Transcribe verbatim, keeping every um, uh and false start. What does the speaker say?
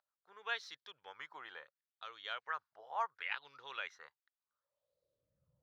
কোনোবাই চিটটোত বমি কৰিলে আৰু ইয়াৰ পৰা বৰ বেয়া গোন্ধ ওলাইছে।